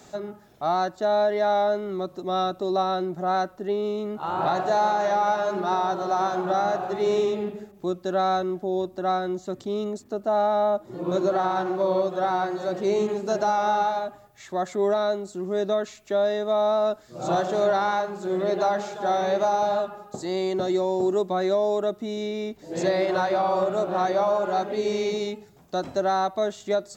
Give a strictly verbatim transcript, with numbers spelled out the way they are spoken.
आचार्यान् मातुलान् भ्रातॄन् आचार्यान् मातुलान् भ्रातॄन् पुत्रान् पौत्रान् सखींस्तथा पुत्रान् पौत्रान् सखींस्तथा श्वशुरान् सुहृदश्चैव श्वशुरान् सुहृदश्चैव सेनयोरुभयोरपि सेनयोरुभयोरपि तत्रापश्यत्